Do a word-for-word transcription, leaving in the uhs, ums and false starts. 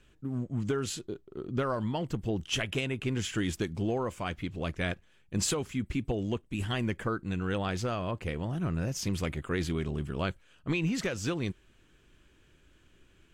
there's there are multiple gigantic industries that glorify people like that, and so few people look behind the curtain and realize, oh, okay, well, I don't know, that seems like a crazy way to live your life. I mean, he's got zillion